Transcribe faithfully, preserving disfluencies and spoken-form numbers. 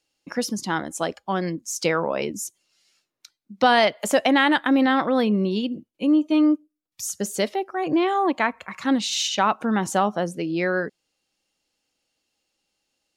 Christmas time, it's like on steroids. But so, and I don't, I mean, I don't really need anything specific right now. Like I, I kind of shop for myself as the year